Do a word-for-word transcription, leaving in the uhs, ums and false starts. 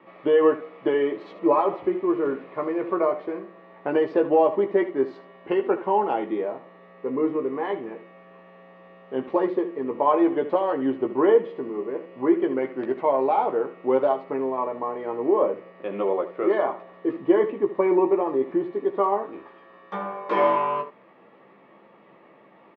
They were, the loudspeakers are coming in production, and they said, well, if we take this paper cone idea that moves with a magnet and place it in the body of a guitar and use the bridge to move it, we can make the guitar louder without spending a lot of money on the wood. And no electricity. Yeah. If, Gary, if you could play a little bit on the acoustic guitar. Mm.